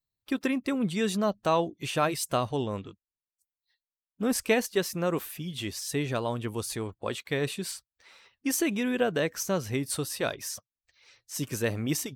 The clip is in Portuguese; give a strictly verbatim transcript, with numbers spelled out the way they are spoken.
que o trinta e um Dias de Natal já está rolando. Não esquece de assinar o feed, seja lá onde você ouve podcasts, e seguir o Iradex nas redes sociais. Se quiser me seguir